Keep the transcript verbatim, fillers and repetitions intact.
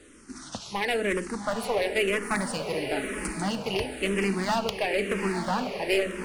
மாணவர்களுக்கு பரிசு வழங்க ஏற்பாடு செய்திருந்தார். மைத்திலி எங்களை விழாவுக்கு அழைத்த பொழுதுதான் அதே